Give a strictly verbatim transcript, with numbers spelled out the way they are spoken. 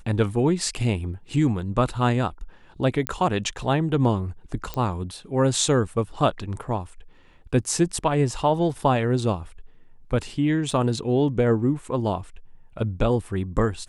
And a voice came, human but high up, like a cottage climbed among the clouds, or a serf of hut and croft, that sits by his hovel fire as oft, but hears on his old bare roof aloft a belfry burst